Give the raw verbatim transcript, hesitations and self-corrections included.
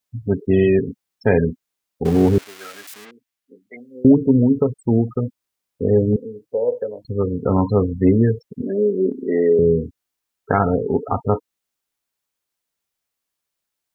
Porque, sério, o refrigerante assim, tem muito, muito açúcar, é, entope as nossas, as nossas veias, né? E, é, cara, o- a